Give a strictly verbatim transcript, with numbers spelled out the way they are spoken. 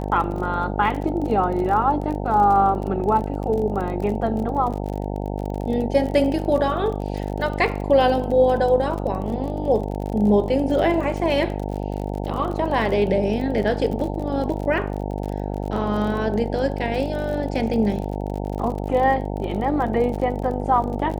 tầm uh, tám chín giờ gì đó chắc uh, mình qua cái khu mà Genting đúng không? Ừ, Genting cái khu đó nó cách Kuala Lumpur đâu đó khoảng một một tiếng rưỡi lái xe á. Đó chắc là để để để đó chị book book Grab uh, đi tới cái uh, Genting này. Ok, vậy nếu mà đi Genting xong chắc